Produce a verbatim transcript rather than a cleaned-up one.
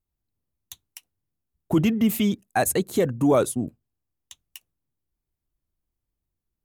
Kududdufi a tsakiyar duwatsu